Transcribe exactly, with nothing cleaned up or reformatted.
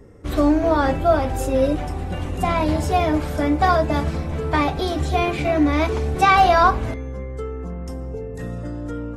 从我做起，在一线奋斗的百亿天使们，加油！